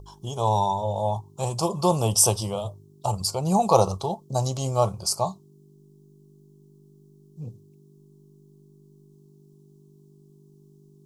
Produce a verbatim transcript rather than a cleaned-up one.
いいなぁ。え、ど、どんな行き先があるんですか？日本からだと何便があるんですか？うん。